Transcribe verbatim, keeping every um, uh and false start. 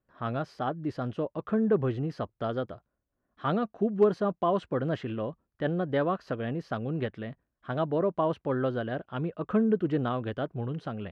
हांगा सात दिसांचो अखंड भजनी सप्ता जाता. हांगा खूब वर्सां पावस पडनाशिल्लो, तेन्ना देवाक सगळ्यांनी सांगून घेतलें, हांगा बरो पावस पडलो जाल्यार आमी अखंड तुजें नांव घेतात म्हुणून सांगलें.